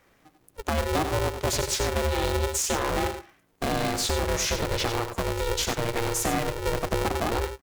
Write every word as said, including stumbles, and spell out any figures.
Dopo posizione iniziale eh, sono riuscito, diciamo, a convincere nella serie di